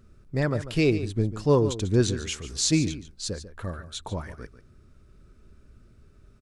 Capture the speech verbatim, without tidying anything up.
Mammoth Cave has been closed to visitors for the season, said Carnes quietly.